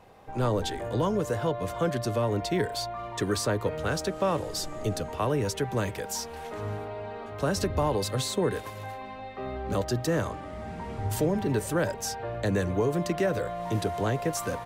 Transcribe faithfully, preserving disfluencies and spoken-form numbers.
Technology, along with the help of hundreds of volunteers, to recycle plastic bottles into polyester blankets. Plastic bottles are sorted, melted down, formed into threads, and then woven together into blankets that